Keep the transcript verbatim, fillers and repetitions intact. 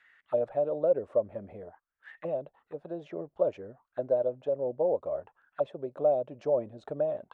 I have had a letter from him here, and if it is your pleasure, and that of General Beauregard, I shall be glad to join his command."